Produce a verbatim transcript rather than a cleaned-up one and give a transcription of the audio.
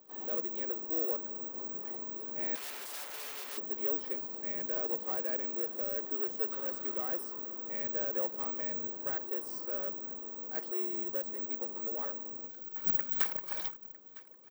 That'll be the end of the pool work. And to the ocean, and uh, we'll tie that in with uh, Cougar Search and Rescue guys, and uh, they'll come and practice uh, actually rescuing people from the water.